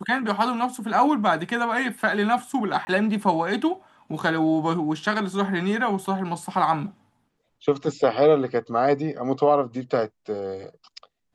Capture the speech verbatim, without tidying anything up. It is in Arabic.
كان بيحاول نفسه في الاول، بعد كده بقى يفق لنفسه بالاحلام دي فوقته، وخل... وب- واشتغل لصالح رينيرا وصالح المصلحه العامه. شفت الساحرة اللي كانت معايا دي؟ اموت واعرف دي بتاعت